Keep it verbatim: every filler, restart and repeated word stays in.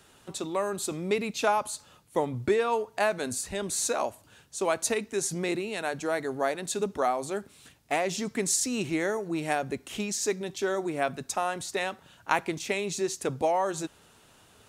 to learn some MIDI chops from Bill Evans himself. So I take this MIDI and I drag it right into the browser. As you can see here, we have the key signature, we have the timestamp. I can change this to bars.